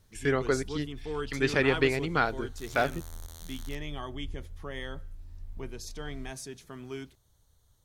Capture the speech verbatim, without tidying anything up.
Seria uma coisa que, que me deixaria bem animado, sabe? Beginning our week of prayer with a stirring message from Luke.